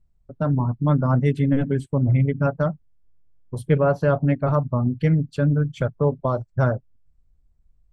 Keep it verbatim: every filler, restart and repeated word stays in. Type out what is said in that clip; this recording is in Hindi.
पता महात्मा गांधी जी ने तो इसको नहीं लिखा था। उसके बाद से आपने कहा बंकिम चंद्र चट्टोपाध्याय।